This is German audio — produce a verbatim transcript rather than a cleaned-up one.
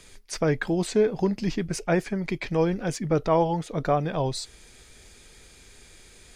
Zwei große, rundliche bis eiförmige Knollen als Überdauerungsorgane aus.